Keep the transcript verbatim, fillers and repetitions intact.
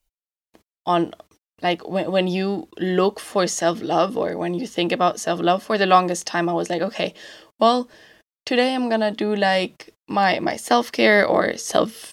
on like when when you look for self-love, or when you think about self-love, for the longest time I was like, okay, well, today I'm gonna do like my my self-care or self